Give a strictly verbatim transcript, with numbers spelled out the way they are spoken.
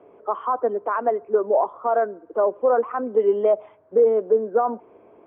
اللقاحات اللي اتعملت مؤخرا توفرها الحمد لله بنظام